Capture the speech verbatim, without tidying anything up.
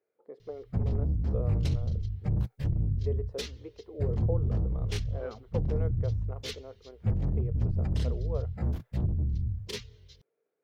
kan spela in på nästan... Det är lite så, vilket år kollade man? Ja. Befolkningen ökar snabbt, den ökar med tre procent per år.